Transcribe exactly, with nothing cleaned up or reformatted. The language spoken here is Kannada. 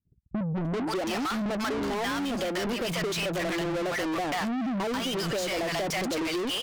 ಉದ್ಯಮ ಮತ್ತು ಮಾನವೀಯ ವಿವಿಧ ಕ್ಷೇತ್ರಗಳನ್ನು ಒಳಗೊಂಡ ಐದು ವಿಷಯಗಳ ಚರ್ಚೆಗಳಿಗೆ